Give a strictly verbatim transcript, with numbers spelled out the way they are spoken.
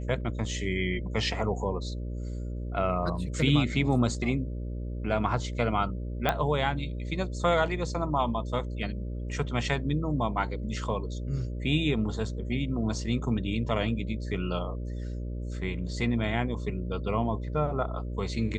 فات ما كانش ما كانش حلو خالص. محدش آم، يتكلم في عنه في اصلا. ممثلين. لا، ما حدش يتكلم عنه. لا، هو يعني في ناس بتتفرج عليه، بس انا ما ما اتفرجت يعني. شفت مشاهد منه ما ما عجبنيش خالص. امم. في مسلسل في ممثلين كوميديين طالعين جديد في ال... في السينما يعني، وفي الدراما وكده، لا كويسين